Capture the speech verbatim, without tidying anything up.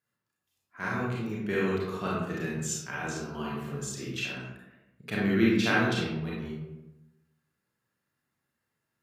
How can you build confidence as a mindfulness teacher? It can be really challenging when you